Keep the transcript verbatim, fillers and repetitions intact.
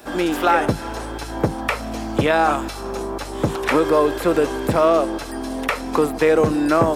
Me fly. Yeah, we'll go to the top, cause they don't know.